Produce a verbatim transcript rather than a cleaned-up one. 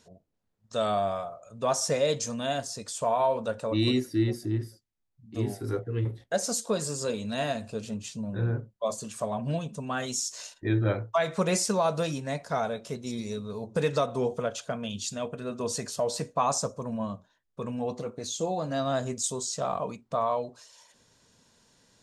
da, do assédio, né, sexual, daquela coisa Isso, isso, isso. Isso, do, exatamente. essas coisas aí, né, que a gente não Aham, gosta de falar muito, mas exato. vai por esse lado aí, né, cara, aquele, o predador praticamente, né, o predador sexual se passa por uma, por uma outra pessoa, né, na rede social e tal.